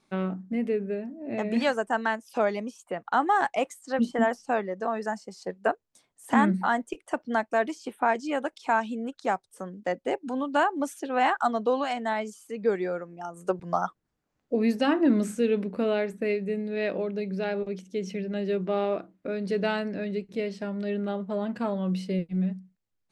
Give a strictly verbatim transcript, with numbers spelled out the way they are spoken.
Ya, ne dedi? Ya Ee, biliyor zaten, ben söylemiştim ama ekstra bir şeyler söyledi, o yüzden şaşırdım. Sen Hı. antik tapınaklarda şifacı ya da kahinlik yaptın dedi. Bunu da Mısır veya Anadolu enerjisi görüyorum yazdı buna. O yüzden mi Mısır'ı bu kadar sevdin ve orada güzel bir vakit geçirdin acaba? Önceden, önceki yaşamlarından falan kalma bir şey mi?